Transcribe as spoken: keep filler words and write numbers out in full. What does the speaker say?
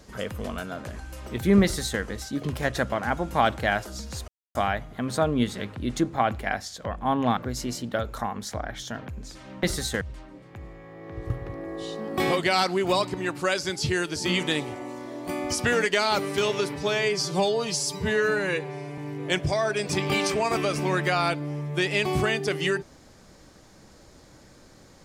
pray for one another. If you missed a service, you can catch up on Apple Podcasts, Spotify, Amazon Music, YouTube Podcasts, or online at c c dot com slash sermons. Missed a service. Oh God, we welcome your presence here this evening. Spirit of God, fill this place. Holy Spirit, impart into each one of us, Lord God, the imprint of your